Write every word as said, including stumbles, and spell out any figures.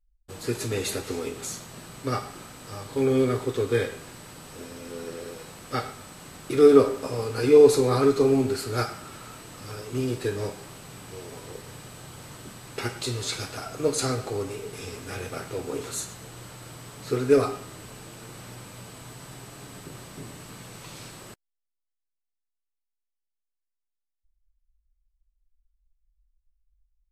説明したと思います。まあ、このようなことで、えーまあ、いろいろな要素があると思うんですが、右手のタッチの仕方の参考になればと思います。それでは。